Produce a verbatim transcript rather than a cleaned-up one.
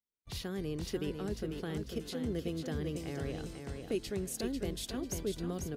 Shine into the open-plan kitchen living dining area, featuring stone bench tops with modern